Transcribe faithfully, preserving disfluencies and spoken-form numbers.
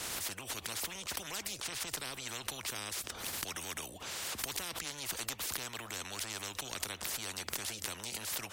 Zase důchod na sluníčku, mladí Češi tráví velkou část pod vodou. Potápění v egyptském Rudém moři je velkou atrakcí a někteří tamní instruktoři